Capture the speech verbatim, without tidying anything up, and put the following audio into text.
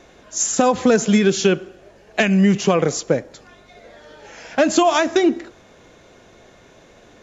selfless leadership, and mutual respect. And so I think